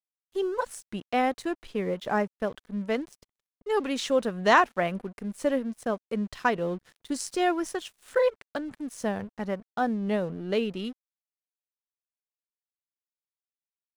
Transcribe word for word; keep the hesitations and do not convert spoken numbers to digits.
He must be heir to a peerage, I felt convinced. Nobody short of that rank would consider himself entitled to stare with such frank unconcern at an unknown lady.